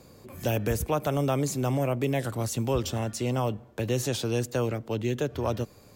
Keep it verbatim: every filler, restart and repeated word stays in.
Da je besplatan, onda mislim da mora biti nekakva simbolična cijena od pedeset do šezdeset eura po djetetu, a da